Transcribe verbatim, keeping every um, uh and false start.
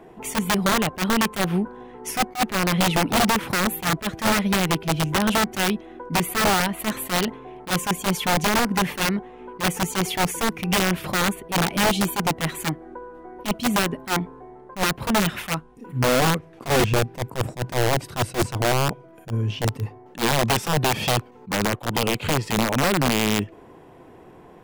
X zéro, la parole est à vous, soutenu par la région Île-de-France et en partenariat avec les villes d'Argenteuil, de Saint-Ouen, Sarcelles, l'association Dialogue de Femmes, l'association S O C Girl France et la M J C de Persan. Épisode un. La première fois. Moi, quand j'ai été confronté à X, très sincèrement, euh, j'y étais. Et un dessin de filles. Bah, la cour de récré, c'est normal, mais